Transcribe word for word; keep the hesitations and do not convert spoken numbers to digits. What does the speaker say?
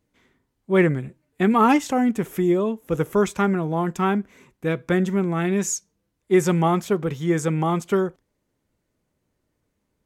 Wait a minute. Am I starting to feel, for the first time in a long time, that Benjamin Linus is a monster, but he is a monster